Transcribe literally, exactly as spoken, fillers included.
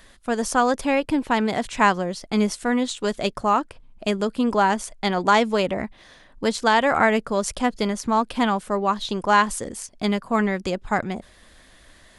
for the solitary confinement of travelers and is furnished with a clock, a looking-glass, and a live waiter, which latter article is kept in a small kennel for washing glasses in a corner of the apartment.